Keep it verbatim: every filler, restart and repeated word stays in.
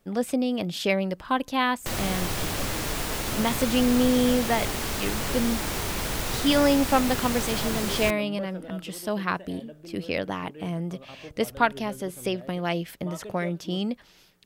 listening and sharing the podcast and messaging me that you've been healing from the conversations I'm sharing, and I'm, I'm just so happy to hear that. And this podcast has saved my life in this quarantine.